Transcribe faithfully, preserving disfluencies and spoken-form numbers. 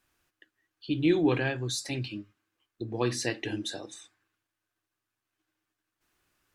"He knew what I was thinking," the boy said to himself.